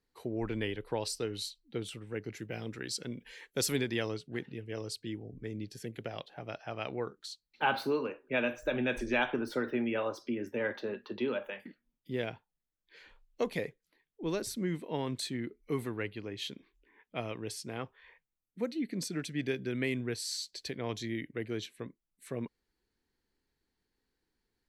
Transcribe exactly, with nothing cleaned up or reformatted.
coordinate across those those sort of regulatory boundaries, and that's something that the L S, the L S B will may need to think about how that how that works. Absolutely, yeah. That's I mean that's exactly the sort of thing the L S B is there to to do, I think. Yeah. Okay. Well, let's move on to overregulation uh, risks now. What do you consider to be the, the main risks to technology regulation from from